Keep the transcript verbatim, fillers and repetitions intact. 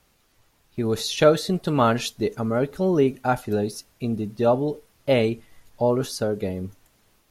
He was chosen to manage the American League affiliates in the Double-A All-Star Game.